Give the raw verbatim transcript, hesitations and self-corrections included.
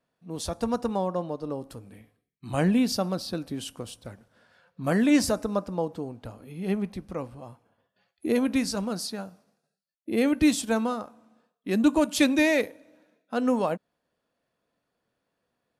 నువ్వు సతమతం అవడం మొదలవుతుంది. మళ్ళీ సమస్యలు తీసుకొస్తాడు, మళ్ళీ సతమతం అవుతూ ఉంటావు. ఏమిటి ప్రభువా, ఏమిటి సమస్య, ఏమిటి శ్రమ, ఎందుకు వచ్చింది అని నువ్వు